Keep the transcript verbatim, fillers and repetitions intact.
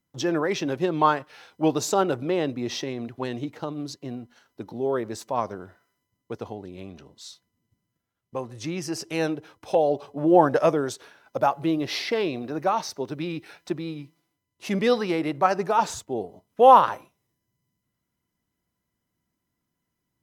generation of him my, will the Son of Man be ashamed when he comes in the glory of his Father with the holy angels. Both Jesus and Paul warned others about being ashamed of the gospel, to be, to be humiliated by the gospel. Why?